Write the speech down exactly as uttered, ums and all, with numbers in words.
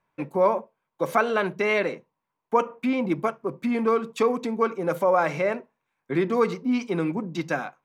ko ko fallantere potpindi baɗɗo pindol cewtingol ina fawa hen ridoji ɗi ina guddita